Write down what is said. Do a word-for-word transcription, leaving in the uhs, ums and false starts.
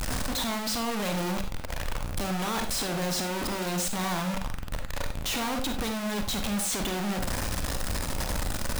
couple times already, though not so resolutely as now, tried to bring me to consider her